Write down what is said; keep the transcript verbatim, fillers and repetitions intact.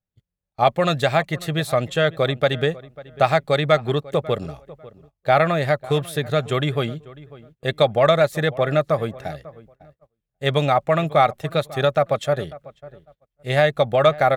ଆପଣ ଯାହା କିଛି ବି ସଞ୍ଚୟ କରିପାରିବେ ତାହା କରିବା ଗୁରୁତ୍ୱପୂର୍ଣ୍ଣ, କାରଣ ଏହା ଖୁବ୍ ଶୀଘ୍ର ଯୋଡ଼ିହୋଇ ଏକ ବଡ଼ ରାଶିରେ ପରିଣତ ହୋଇଥାଏ, ଏବଂ ଆପଣଙ୍କ ଆର୍ଥିକ ସ୍ଥିରତା ପଛରେ ଏହା ଏକ ବଡ଼ କାରକ ।